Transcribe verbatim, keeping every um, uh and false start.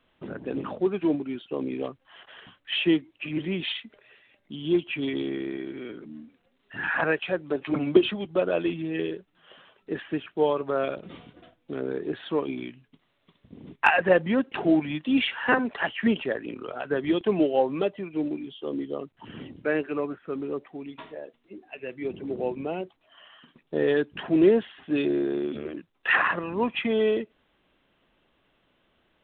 یعنی خود جمهوری اسلامی ایران شکل‌گیریش یک حرکت و جنبشی بود بر علیه استکبار و اسرائیل. ادبیات تولیدیش هم تکمیل کرد این رو، ادبیات مقاومتی رو جمهوری اسلامی ایران و انقلاب اسلامی ایران تولید کرد. این ادبیات مقاومت تونست تحرک